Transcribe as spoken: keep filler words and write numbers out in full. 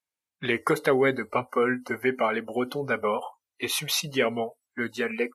Les Costaouët de Paimpol devaient parler breton d'abord, et subsidiairement le dialecte